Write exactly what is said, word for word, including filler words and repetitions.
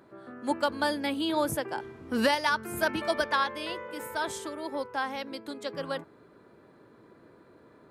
मुकम्मल नहीं हो सका। वेल आप सभी को बता दें, किस्सा शुरू होता है मिथुन चक्रवर्ती